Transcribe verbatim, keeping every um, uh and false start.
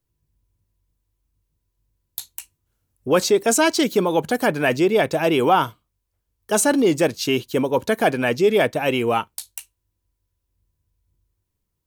Wace ƙasa ce ke makwabtaka da Najeriya ta Arewa? Ƙasar Nijar ce ke makwabtaka da Najeriya ta Arewa.